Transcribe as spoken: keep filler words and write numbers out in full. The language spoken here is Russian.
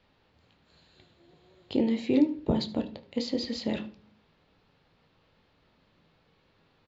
кинофильм паспорт ссср